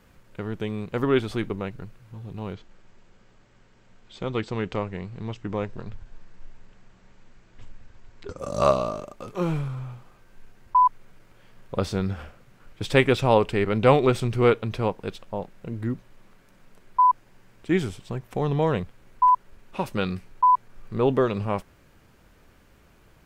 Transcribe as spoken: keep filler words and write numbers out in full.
Everything, everybody's asleep but Blackburn. What's that noise? Sounds like somebody talking. It must be Blackburn. Uh. Listen, just take this holotape and don't listen to it until it's all a goop. Jesus, it's like four in the morning. Hoffman, Milburn and Hoffman.